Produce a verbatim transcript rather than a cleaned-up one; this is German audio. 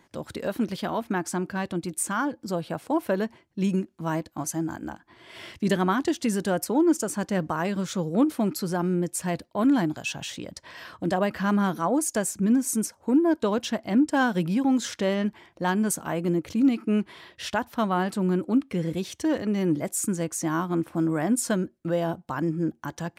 Doch die öffentliche Aufmerksamkeit und die Zahl solcher Vorfälle liegen weit auseinander. Wie dramatisch die Situation ist, das hat der Bayerische Rundfunk zusammen mit Zeit Online recherchiert. Und dabei kam heraus, dass mindestens hundert deutsche Ämter, Regierungsstellen, landeseigene Kliniken, Stadtverwaltungen und Gerichte in den letzten sechs Jahren von Ransomware-Banden attackiert